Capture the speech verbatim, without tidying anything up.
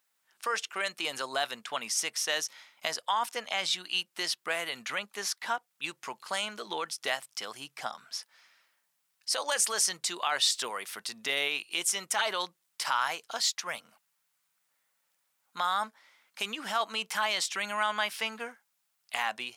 First Corinthians eleven twenty-six says, "As often as you eat this bread and drink this cup, you proclaim the Lord's death till he comes." So let's listen to our story for today. It's entitled, Tie a String. "Mom, can you help me tie a string around my finger?" Abby